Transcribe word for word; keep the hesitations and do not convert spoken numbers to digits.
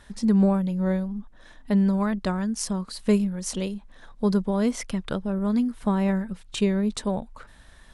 to the morning room, and Nora darned socks vigorously, while the boys kept up a running fire of cheery talk.